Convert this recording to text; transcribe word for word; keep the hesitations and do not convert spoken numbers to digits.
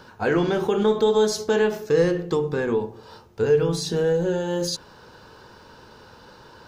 A lo mejor no todo es perfecto, pero, pero sé.